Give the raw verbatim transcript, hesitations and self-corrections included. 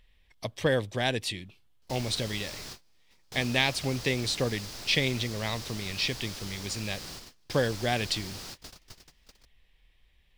a prayer of gratitude almost every day. And that's when things started changing around for me and shifting for me, was in that prayer of gratitude.